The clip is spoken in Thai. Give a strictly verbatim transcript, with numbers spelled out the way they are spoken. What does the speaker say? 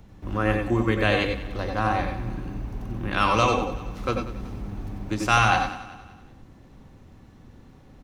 ทำไมคุยไปได้อะไรได้ไม่เอาแล้วก็พิซซ่า